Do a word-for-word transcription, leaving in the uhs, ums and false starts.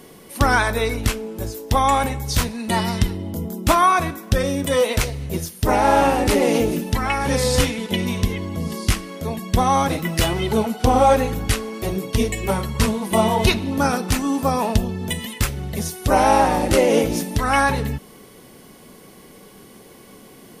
Friday, let's party tonight. Party, baby. It's Friday. Friday. Yes, it is. Gonna party, and I'm gonna party and get my groove on. Get my groove on. It's Friday. It's Friday.